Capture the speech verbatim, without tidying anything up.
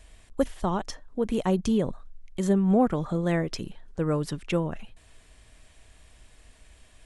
With thought, with the ideal, is immortal hilarity, the rose of joy.